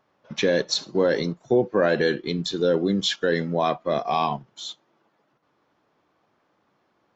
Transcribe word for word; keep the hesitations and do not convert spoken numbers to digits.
jets were incorporated into the windscreen wiper arms.